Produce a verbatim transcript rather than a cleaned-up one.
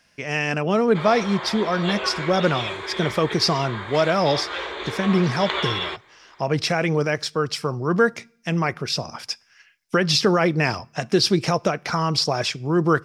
And I want to invite you to our next webinar. It's going to focus on what else? Defending health data. I'll be chatting with experts from Rubrik and Microsoft. Register right now at thisweekhealth dot com slash Rubrik